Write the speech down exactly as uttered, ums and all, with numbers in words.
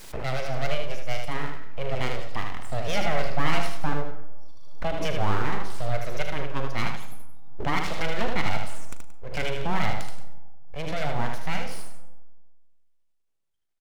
dove lavori di stessa in the United States. So here's a wife from Cote d'Ivoire, so it's a different context, but you can look at it, you can import it into your workspace,